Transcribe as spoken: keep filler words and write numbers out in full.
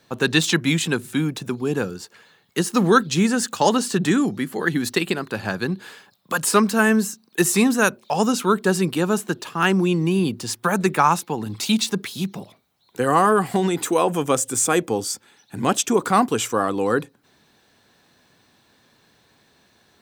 about the distribution of food to the widows. It's the work Jesus called us to do before he was taken up to heaven. But sometimes it seems that all this work doesn't give us the time we need to spread the gospel and teach the people. There are only twelve of us disciples, and much to accomplish for our Lord.